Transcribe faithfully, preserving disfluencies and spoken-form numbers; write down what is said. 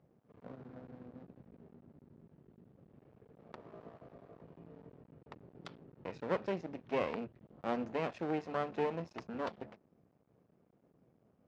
Okay, so I've updated the game, and the actual reason why I'm doing this is not because